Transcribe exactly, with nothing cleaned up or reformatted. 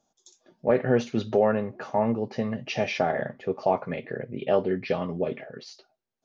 Whitehurst was born in Congleton, Cheshire, to a clockmaker, the elder John Whitehurst.